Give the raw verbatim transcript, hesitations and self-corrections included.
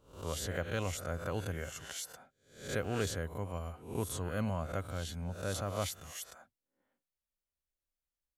sekä pelosta että uteliaisuudesta. Se ulisee kovaa, kutsuu emoa takaisin, mutta ei saa vastausta.